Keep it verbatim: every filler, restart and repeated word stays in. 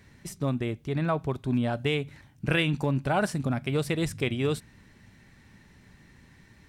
donde tienen la oportunidad de reencontrarse con aquellos seres queridos